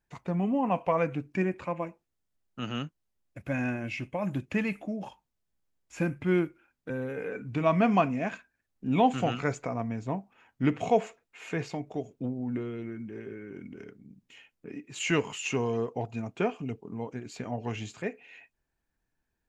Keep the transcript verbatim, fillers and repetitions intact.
À certains moments, on a parlé de télétravail. Mhm. Eh ben, je parle de télécours. C'est un peu euh, de la même manière. L'enfant Mhm. reste à la maison, le prof fait son cours ou le, le- le- le- sur, sur ordinateur, le- le- c'est enregistré,